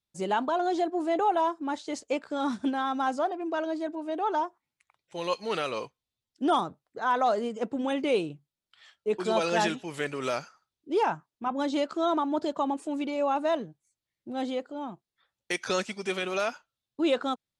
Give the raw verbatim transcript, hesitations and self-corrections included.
là, m'bral ranger pour vingt dollars, m'acheter écran dans Amazon et puis m'bral ranger pour vingt dollars. Pour l'autre monde alors? Non, alors pour moi le dé. Écran ranger pour vingt dollars. Yeah, m'a ranger écran, m'a montrer comment font vidéo avec elle. Ranger écran. Écran qui coûte vingt dollars? Oui, écran